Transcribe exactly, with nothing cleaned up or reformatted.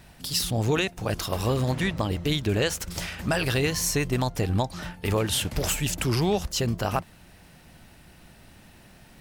qui sont volés pour être revendus dans les pays de l'Est. Malgré ces démantèlements, les vols se poursuivent toujours, tiennent à rappeler